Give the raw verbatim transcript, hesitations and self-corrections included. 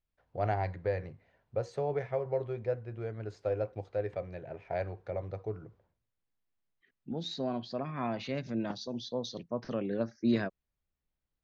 وانا عجباني. بس هو بيحاول برضو يجدد ويعمل ستايلات مختلفة من الالحان والكلام ده كله. بص، انا بصراحه شايف ان عصام صاصا الفتره اللي غاب فيها